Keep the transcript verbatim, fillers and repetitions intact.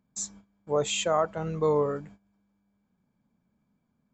was shot on board.